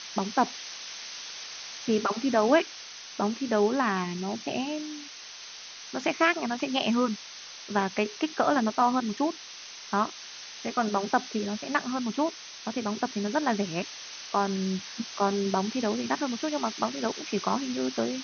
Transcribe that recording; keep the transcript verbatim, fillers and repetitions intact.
bóng tập. Thì bóng thi đấu ấy, bóng thi đấu là nó sẽ nó sẽ khác nha, nó sẽ nhẹ hơn và cái kích cỡ là nó to hơn một chút. Đó. Thế còn bóng tập thì nó sẽ nặng hơn một chút. Đó thì bóng tập thì nó rất là rẻ. Còn còn bóng thi đấu thì đắt hơn một chút, nhưng mà bóng thi đấu cũng chỉ có hình như tới